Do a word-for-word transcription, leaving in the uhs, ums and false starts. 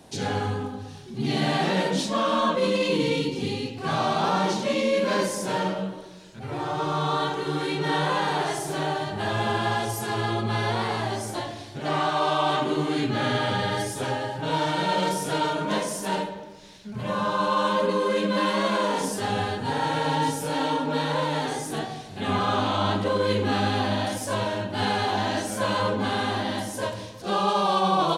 Měč má býti každý vesel, radujme se, veselme se, radujme se, veselme se, radujme se, veselme se, radujme se, veselme se, v tom